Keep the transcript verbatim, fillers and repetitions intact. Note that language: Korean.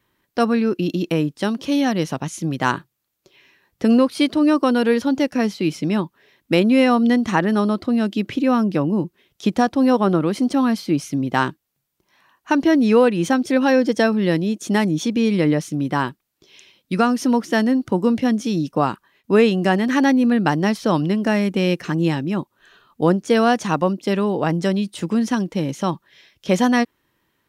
weea 점 kr에서 받습니다. 등록 시 통역 언어를 선택할 수 있으며 메뉴에 없는 다른 언어 통역이 필요한 경우 기타 통역 언어로 신청할 수 있습니다. 한편 이월 이삼칠 화요제자 훈련이 지난 이십이일 열렸습니다. 유광수 목사는 복음편지 이 과 왜 인간은 하나님을 만날 수 없는가에 대해 강의하며 원죄와 자범죄로 완전히 죽은 상태에서 계산할